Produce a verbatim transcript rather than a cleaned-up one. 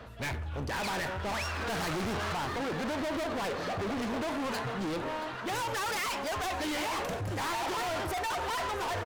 Nè, con trả ba nè. Đó, cái thằng gì đi, bà có được cái đốt đốt đốt này, đừng có gì cũng đốt luôn. Nhiệm. Giữ ông đâu nè, giữ ông cái gì? Trả tôi, sẽ đốt hết không rồi.